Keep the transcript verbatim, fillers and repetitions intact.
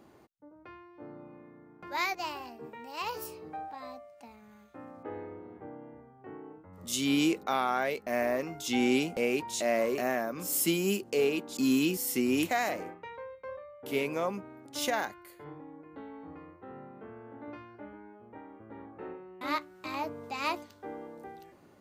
Badannya sepatah. G I N G H A M C H E C K. Gingham check.